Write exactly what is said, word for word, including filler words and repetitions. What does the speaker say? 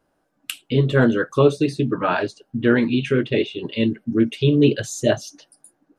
Interns are closely supervised during each rotation and routinely assessed.